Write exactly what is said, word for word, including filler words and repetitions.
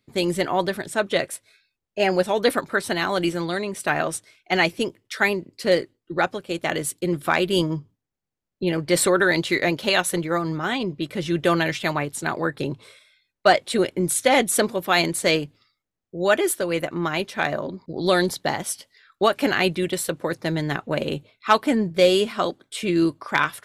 things in all different subjects and with all different personalities and learning styles. And I think trying to replicate that is inviting, you know, disorder into your, and chaos into your own mind because you don't understand why it's not working. But to instead simplify and say, what is the way that my child learns best? What can I do to support them in that way? How can they help to craft